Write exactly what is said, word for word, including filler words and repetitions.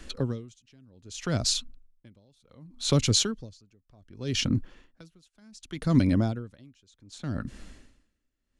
arose to general distress, and also such a surplusage of population as was fast becoming a matter of anxious concern.